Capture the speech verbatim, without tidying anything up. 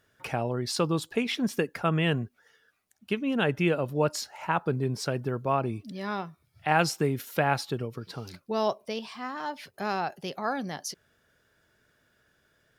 calories. So those patients that come in, give me an idea of what's happened inside their body. Yeah. As they've fasted over time. Well, they have, uh, they are in that